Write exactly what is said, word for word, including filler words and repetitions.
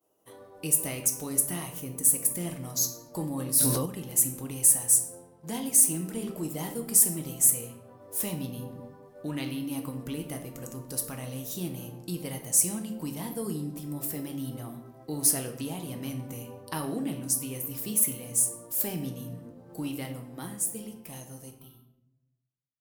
Está expuesta a agentes externos, como el sudor y las impurezas. Dale siempre el cuidado que se merece. Feminine, una línea completa de productos para la higiene, hidratación y cuidado íntimo femenino. Úsalo diariamente, aún en los días difíciles. Feminine, cuida lo más delicado de ti.